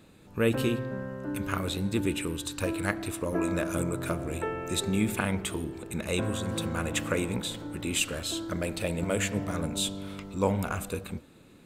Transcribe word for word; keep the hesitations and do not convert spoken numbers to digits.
Reiki empowers individuals to take an active role in their own recovery. This newfound tool enables them to manage cravings, reduce stress, and maintain emotional balance long after